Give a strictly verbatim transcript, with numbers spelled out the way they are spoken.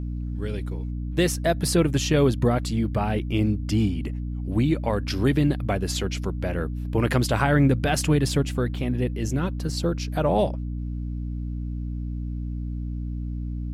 Really cool. This episode of the show is brought to you by Indeed. We are driven by the search for better. But when it comes to hiring, the best way to search for a candidate is not to search at all.